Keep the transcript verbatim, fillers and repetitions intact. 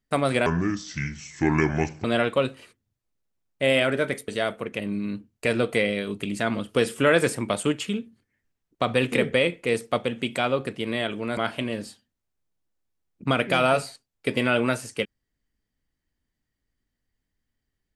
Somos grandes, sí, solemos poner alcohol. Eh, ahorita te explico ya porque en, qué es lo que utilizamos. Pues flores de cempasúchil, papel Sí, crepé, que es papel picado que tiene algunas imágenes sí, sí. marcadas, que tiene algunas esqueletas